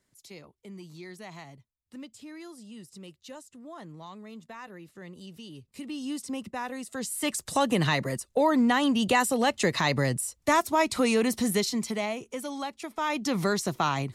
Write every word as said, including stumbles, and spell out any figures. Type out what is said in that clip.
too, in the years ahead. The materials used to make just one long-range battery for an E V could be used to make batteries for six plug-in hybrids or ninety gas-electric hybrids. That's why Toyota's position today is electrified, diversified.